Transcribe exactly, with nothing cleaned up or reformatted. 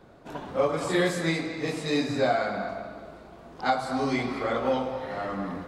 Oh, but seriously, this is um, absolutely incredible. Um,